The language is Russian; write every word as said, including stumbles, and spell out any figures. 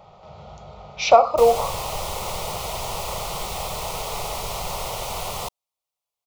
шахрух